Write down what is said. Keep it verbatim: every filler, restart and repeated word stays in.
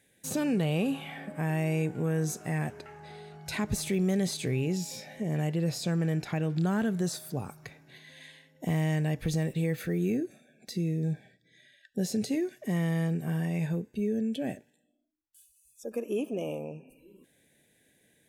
Sunday, I was at Tapestry Ministries, and I did a sermon entitled Not of This Flock. And I present it here for you to listen to, and I hope you enjoy it. So good evening.